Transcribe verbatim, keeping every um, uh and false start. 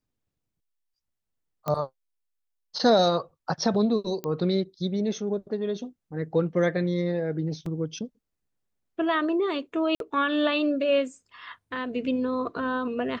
আহ, আচ্ছা। আচ্ছা বন্ধু, তুমি কি বিজনেস শুরু করতে চলেছো? মানে কোন প্রোডাক্টটা নিয়ে বিজনেস শুরু করছো? আসলে আমি না একটু ওই অনলাইন বেস বিভিন্ন আহ, মানে